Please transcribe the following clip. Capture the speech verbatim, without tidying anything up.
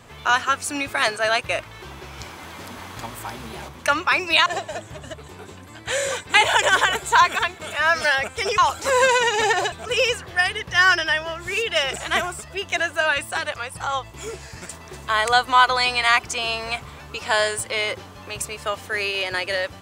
I have some new friends. I like it. Come find me out. Come find me out. I don't know how to talk on camera. Can you out? Please write it down and I will read it and I will speak it as though I said it myself. I love modeling and acting because it makes me feel free and I get to